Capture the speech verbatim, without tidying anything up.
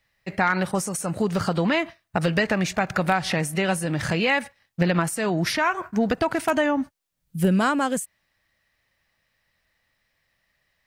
טען לחוסר סמכות וכדומה, אבל בית המשפט קבע שההסדר הזה מחייב, ולמעשה הוא אושר, והוא בתוקף עד היום. ומה אמר